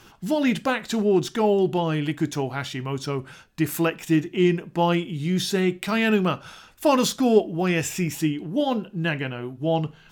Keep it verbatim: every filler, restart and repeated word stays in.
Volleyed back towards goal by Likuto Hashimoto, deflected in by Yusei Kayanuma. Final score, Y S C C one, Nagano one.